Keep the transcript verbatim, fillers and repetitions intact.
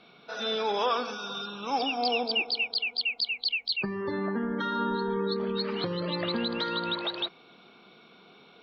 والزبر